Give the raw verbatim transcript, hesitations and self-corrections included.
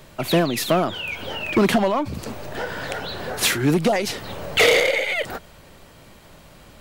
on family's farm. Do you want to come along? Through the gate.